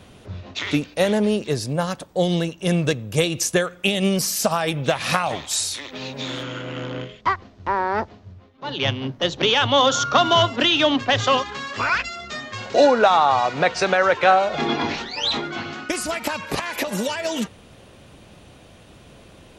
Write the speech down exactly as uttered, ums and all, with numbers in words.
The enemy is not only in the gates, they're inside the house. Valientes brillamos como brilla un peso. Hola, Mex-America. It's like a pack of wild...